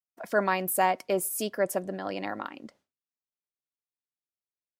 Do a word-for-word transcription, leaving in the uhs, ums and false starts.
for mindset is Secrets of the Millionaire Mind.